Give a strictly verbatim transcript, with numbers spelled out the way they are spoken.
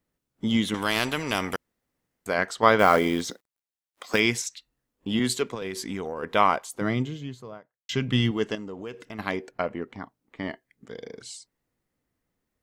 use random numbers, the X Y values, placed, used to place your dots. The ranges you select should be within the width and height of your canvas.